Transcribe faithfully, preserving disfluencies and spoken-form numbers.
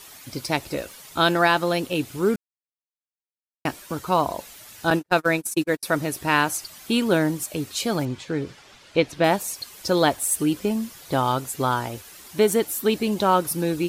detective, unraveling a brutal he can't recall. Uncovering secrets from his past, he learns a chilling truth. It's best to let sleeping dogs lie. Visit sleeping dogs movie